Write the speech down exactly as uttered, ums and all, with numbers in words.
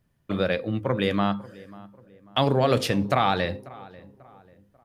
un problema ha un ruolo centrale.